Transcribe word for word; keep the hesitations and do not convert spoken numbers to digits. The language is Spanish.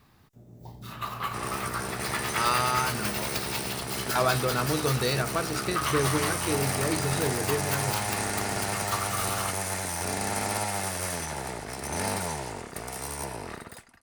Ah, no. La abandonamos donde era, parce. Es que de buena que desde ahí no se debió de